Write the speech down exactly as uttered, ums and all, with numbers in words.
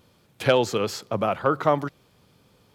tells us about her conversation